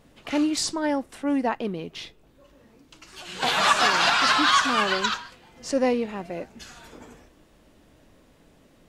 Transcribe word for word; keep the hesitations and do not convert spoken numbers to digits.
Can you smile through that image? Excellent. Just keep smiling. So there you have it.